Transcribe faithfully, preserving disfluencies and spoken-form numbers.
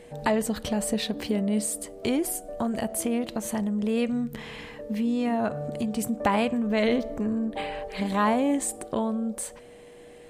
als auch klassischer Pianist ist und erzählt aus seinem Leben, wie er in diesen beiden Welten reist und